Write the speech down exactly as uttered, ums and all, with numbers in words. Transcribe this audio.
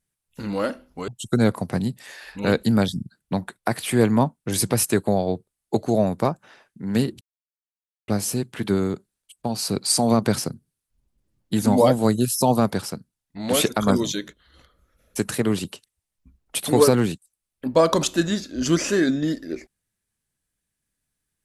Ouais, ouais. Tu connais la compagnie. Euh, Oui. imagine. Donc actuellement, je ne sais pas si tu es au courant, au courant ou pas, mais placé plus de, je pense, cent vingt personnes. Ils ont Ouais. renvoyé cent vingt personnes de Moi, chez c'est très Amazon. logique. C'est très logique. Tu trouves Ouais. ça logique? Bah, comme je t'ai dit, je sais, li-